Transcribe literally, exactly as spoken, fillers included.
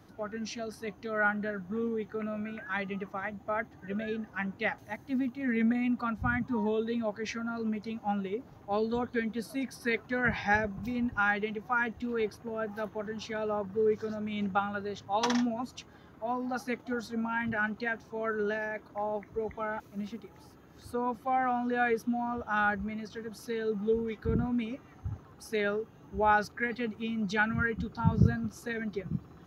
potential sector under blue economy identified but remain untapped. Activity remain confined to holding occasional meeting only, although twenty-six sectors have been identified to exploit the potential of blue economy in Bangladesh. Almost all the sectors remained untapped for lack of proper initiatives. So far, only a small administrative cell, blue economy cell, was created in January two thousand seventeen.